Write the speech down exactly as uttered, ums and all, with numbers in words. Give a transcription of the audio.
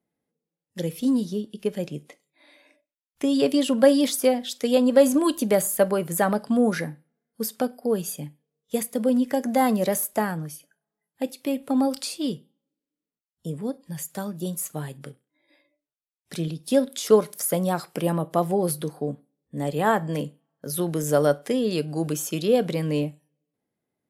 Графиня ей и говорит: «Ты, я вижу, боишься, что я не возьму тебя с собой в замок мужа. Успокойся, я с тобой никогда не расстанусь. А теперь помолчи». И вот настал день свадьбы. Прилетел черт в санях прямо по воздуху, нарядный, зубы золотые, губы серебряные.